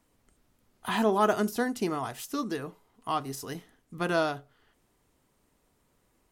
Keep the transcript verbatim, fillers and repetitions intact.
I had a lot of uncertainty in my life. Still do, obviously. But uh,